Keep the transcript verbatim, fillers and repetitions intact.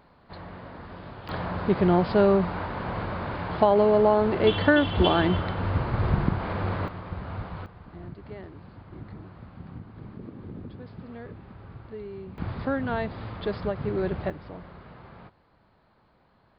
You can also follow along a curved line. And again, you can twist the, ner the fur knife just like you would a pencil.